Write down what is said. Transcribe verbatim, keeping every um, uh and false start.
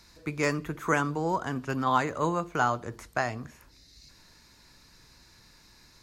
began to tremble and the Nile overflowed its banks.